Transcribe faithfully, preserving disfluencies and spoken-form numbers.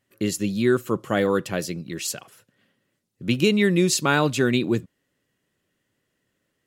is the year for prioritizing yourself. Begin your new smile journey with